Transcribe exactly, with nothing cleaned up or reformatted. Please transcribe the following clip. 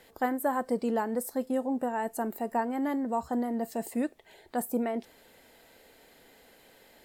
Bremse hatte die Landesregierung bereits am vergangenen Wochenende verfügt, dass die Menschen